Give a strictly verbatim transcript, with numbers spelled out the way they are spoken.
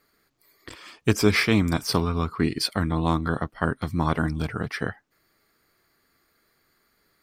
It's a shame that soliloquies are no longer a part of modern literature.